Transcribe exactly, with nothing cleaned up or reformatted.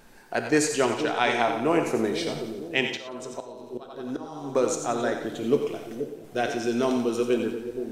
At this juncture, I have no information in terms of what the numbers are likely to look like. That is the numbers of individuals.